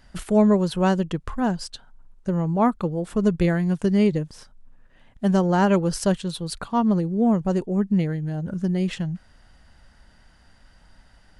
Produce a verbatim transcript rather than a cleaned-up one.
The former was rather depressed than remarkable for the bearing of the natives, and the latter was such as was commonly worn by the ordinary men of the nation.